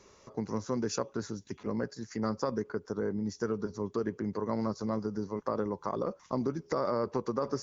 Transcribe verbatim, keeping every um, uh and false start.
cu un tronson de șapte sute de kilometri finanțat de către Ministerul Dezvoltării prin Programul Național de Dezvoltare Locală. Am dorit totodată